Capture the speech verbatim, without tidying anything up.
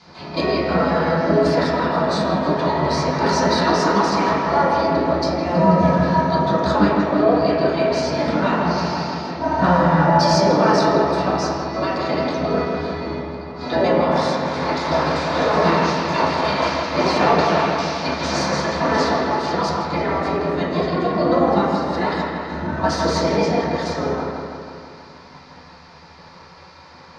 Et euh, faire part de son retour de ses perceptions, ça m'a aussi envie de continuer à mener notre travail pour nous et de réussir à, à tisser une relation de confiance malgré les troubles de mémoire, de langage, les différents troubles. Et puis c'est cette relation de confiance pour qu'elle ait envie de venir et du coup nous on va faire, on va socialiser la personne.